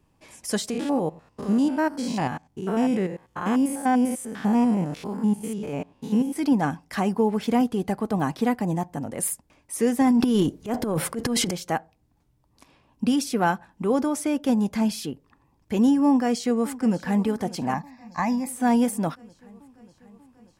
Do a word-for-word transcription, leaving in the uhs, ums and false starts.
そして今日、トニー・バージがいわゆる アイエスアイエス 花嫁の装備について秘密裏な会合を開いていたことが明らかになったのです。スーザン・リー野党副党首でした。リー氏は労働政権に対し、ペニー・ウォン外相を含む官僚たちが アイエスアイエス の